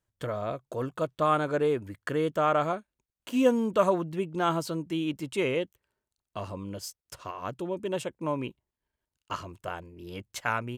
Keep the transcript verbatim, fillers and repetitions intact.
अत्र कोल्कत्तानगरे विक्रेतारः कियन्तः उद्विग्नाः सन्ति इति चेत् अहं न स्थातुमपि न शक्नोमि। अहं तान् नेच्छामि।